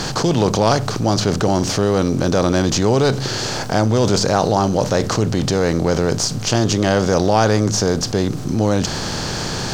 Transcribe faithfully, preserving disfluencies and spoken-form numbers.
could look like once we've gone through and, and done an energy audit, and we'll just outline what they could be doing, whether it's changing over their lighting to, to be more energy